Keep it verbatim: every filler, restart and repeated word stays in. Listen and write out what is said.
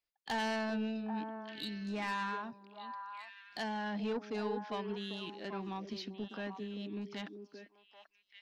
Um, ja, uh, heel veel van die romantische boeken die nu tegenwoordig